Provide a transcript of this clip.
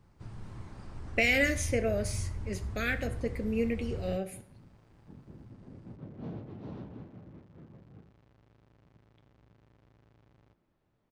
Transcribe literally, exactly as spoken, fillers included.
Parasyros is part of the community of